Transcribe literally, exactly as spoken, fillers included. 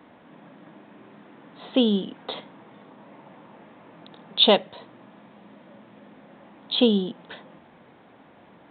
seat, chip, cheap,